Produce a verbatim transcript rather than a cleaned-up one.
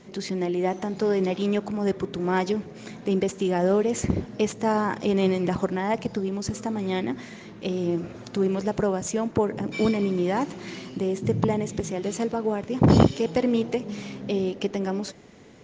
institucionalidad tanto de Nariño como de Putumayo, de investigadores. Esta, en, en la jornada que tuvimos esta mañana, eh, tuvimos la aprobación por unanimidad de este plan especial de salvaguardia que permite eh, que tengamos